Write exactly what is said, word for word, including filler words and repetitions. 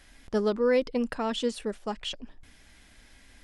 Deliberate and cautious reflection.